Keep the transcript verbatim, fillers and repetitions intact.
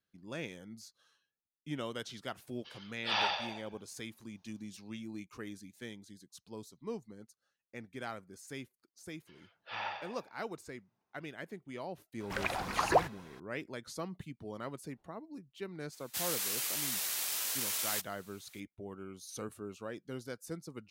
lands, you know, that she's got full command of being able to safely do these really crazy things, these explosive movements, and get out of this safe safely. And look, I would say, I mean, I think we all feel this in some way, right? Like some people, and I would say probably gymnasts are part of this. I mean, you know, skydivers, skateboarders, surfers, right? There's that sense of